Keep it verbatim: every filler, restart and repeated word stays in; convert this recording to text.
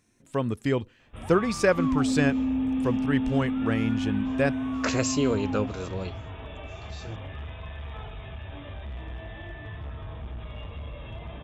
from the field, thirty-seven percent from three-point range, and that... Красивый и добрый злой.